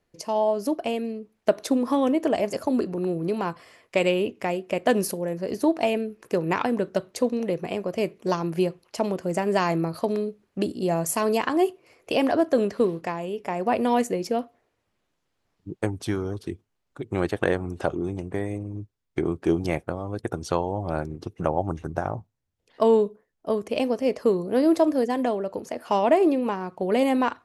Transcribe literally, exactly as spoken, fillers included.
Cho giúp em tập trung hơn ấy, tức là em sẽ không bị buồn ngủ, nhưng mà cái đấy cái cái tần số đấy sẽ giúp em, kiểu, não em được tập trung để mà em có thể làm việc trong một thời gian dài mà không bị, ờ, xao nhãng ấy. Thì em đã bao từng thử cái cái white noise đấy chưa? Em chưa á chị, nhưng mà chắc là em thử những cái kiểu kiểu nhạc đó với cái tần số mà giúp đầu óc mình tỉnh táo. Ừ, ừ, thì em có thể thử. Nói chung trong thời gian đầu là cũng sẽ khó đấy, nhưng mà cố lên em ạ.